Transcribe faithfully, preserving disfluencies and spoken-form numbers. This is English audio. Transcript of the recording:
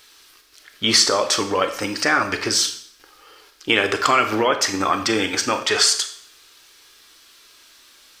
you start to write things down, because, you know, the kind of writing that I'm doing is not just